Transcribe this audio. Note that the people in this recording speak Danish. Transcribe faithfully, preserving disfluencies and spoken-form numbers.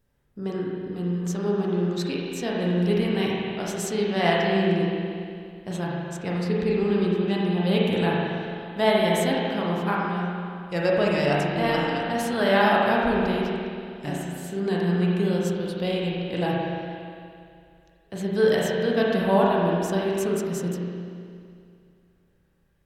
Men, men så må man jo måske til at vende lidt indad, og så se, hvad er det egentlig? Altså, skal jeg måske pille nogle af mine forventninger væk, eller hvad er det, jeg selv kommer frem med? Ja, hvad bringer jeg til? Ja, hvad sidder jeg og gør på en date? Altså, siden at han ikke gider at skrive tilbage igen, eller... Altså, jeg ved, altså, jeg ved godt, det er hårdt, at man så hele tiden skal sætte